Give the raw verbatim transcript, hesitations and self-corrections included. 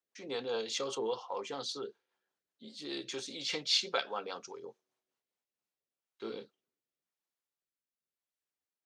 去年的销售额好像是一就是一千七百万辆左右。对，